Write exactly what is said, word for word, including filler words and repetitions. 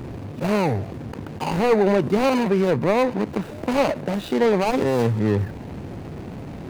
Yo, I heard one went down over here, bro. What the fuck? That shit ain't right. Yeah, yeah.